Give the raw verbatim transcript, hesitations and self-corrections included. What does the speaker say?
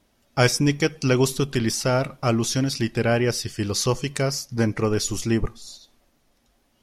A Snicket le gusta utilizar alusiones literarias y filosóficas dentro de sus libros.